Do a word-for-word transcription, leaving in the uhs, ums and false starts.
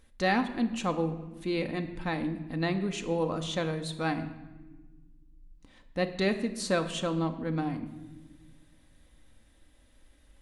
Doubt and trouble, fear and pain, and anguish all are shadows vain, that death itself shall not remain.